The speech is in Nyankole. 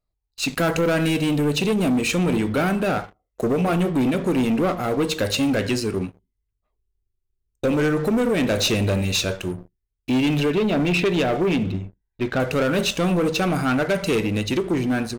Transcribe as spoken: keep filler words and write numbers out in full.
kikatora n'irindiro ky'enyamaishwa muri Uganda kuba omwanya ogwine kurindwa ahabwo ekika ky'engagi zirimu. Omuri rukumi rwenda kyenda n'eshatu irindiro ry'enyamaishwa rya Bwindi rikatora n'ekitongole ky'amahanga gateerine kiri kujunaanizibwa